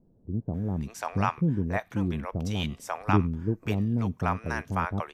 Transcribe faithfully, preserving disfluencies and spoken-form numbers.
ถึงสองลำและเครื่องบินรบจีนสองลำบินลุกล้ำน่านฟ้าเกาหลี